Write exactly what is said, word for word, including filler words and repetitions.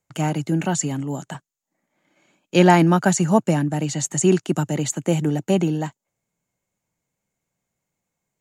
käärityn rasian luota. Eläin makasi hopean värisestä silkkipaperista tehdyllä pedillä